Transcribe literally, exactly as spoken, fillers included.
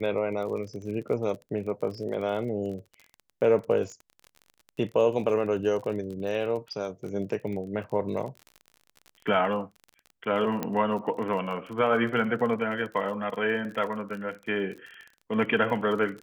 dinero en algo en específico, o sea, mis papás sí me dan y pero, pues, si puedo comprármelo yo con mi dinero, o sea, se siente como mejor, ¿no? Claro, claro. Bueno, co- o sea, bueno, eso será diferente cuando tengas que pagar una renta, cuando tengas que, cuando quieras comprarte el